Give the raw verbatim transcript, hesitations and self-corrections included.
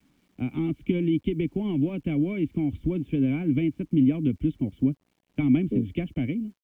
en ce que les Québécois envoient à Ottawa et ce qu'on reçoit du fédéral, vingt-sept milliards de plus qu'on reçoit. Quand même, c'est du cash pareil. Là.